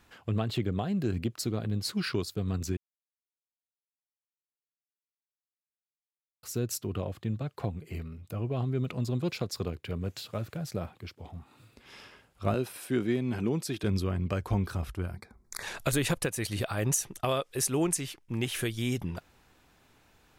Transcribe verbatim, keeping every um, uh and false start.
Und manche Gemeinde gibt sogar einen Zuschuss, wenn man sich setzt oder auf den Balkon eben. Darüber haben wir mit unserem Wirtschaftsredakteur, mit Ralf Geisler, gesprochen. Ralf, für wen lohnt sich denn so ein Balkonkraftwerk? Also ich habe tatsächlich eins, aber es lohnt sich nicht für jeden.